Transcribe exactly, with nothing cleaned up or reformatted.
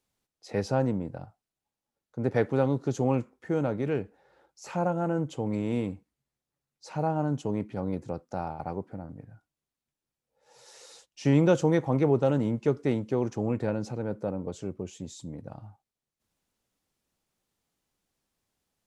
재산입니다. 근데 백부장은 그 종을 표현하기를 사랑하는 종이 사랑하는 종이 병이 들었다라고 표현합니다. 주인과 종의 관계보다는 인격 대 인격으로 종을 대하는 사람이었다는 것을 볼 수 있습니다.